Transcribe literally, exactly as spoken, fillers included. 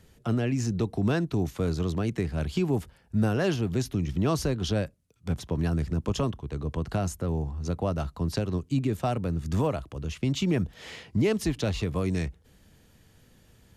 analizy dokumentów z rozmaitych archiwów należy wysnuć wniosek, że we wspomnianych na początku tego podcastu zakładach koncernu I G Farben w Dworach pod Oświęcimiem Niemcy w czasie wojny